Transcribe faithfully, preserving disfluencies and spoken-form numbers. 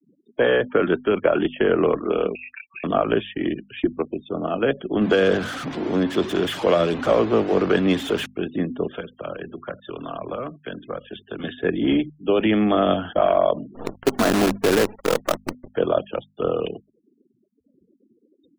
pe fel de târg al liceelor naționale și, și profesionale, unde unitățile școlare în cauză vor veni să-și prezinte oferta educațională pentru aceste meserii. Dorim ca cât mai mulți elevi să participe la această